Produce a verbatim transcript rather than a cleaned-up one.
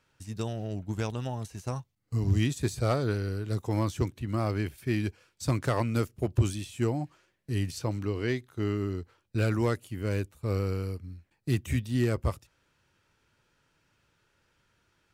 président au gouvernement, hein, c'est ça ? Oui, c'est ça. Euh, la Convention climat avait fait cent quarante-neuf propositions et il semblerait que la loi qui va être euh, étudiée à partir